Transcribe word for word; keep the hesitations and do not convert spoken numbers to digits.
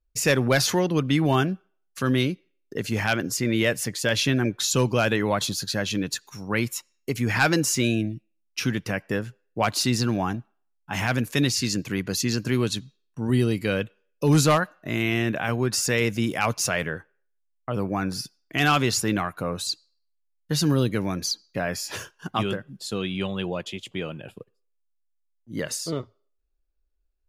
said Westworld would be one for me. If you haven't seen it yet, Succession, I'm so glad that you're watching Succession. It's great. If you haven't seen True Detective, watch season one. I haven't finished season three, but season three was really good. Ozark, and I would say The Outsider are the ones, and obviously Narcos. There's some really good ones, guys, out you, there. So you only watch H B O and Netflix? Yes. Mm.